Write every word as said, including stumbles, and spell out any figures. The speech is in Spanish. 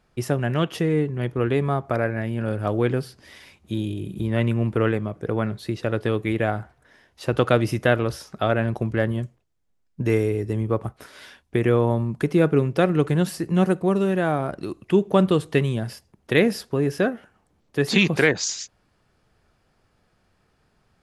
Quizá una noche, no hay problema, paran ahí en los abuelos y, y no hay ningún problema. Pero bueno, sí, ya lo tengo que ir a, ya toca visitarlos ahora en el cumpleaños de, de mi papá. Pero, ¿qué te iba a preguntar? Lo que no sé- no recuerdo era, ¿tú cuántos tenías? ¿Tres? ¿Podía ser? ¿Tres Sí, hijos? tres.